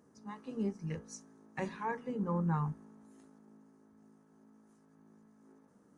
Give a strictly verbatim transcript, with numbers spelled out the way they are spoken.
Smacking his lips. I hardly know now.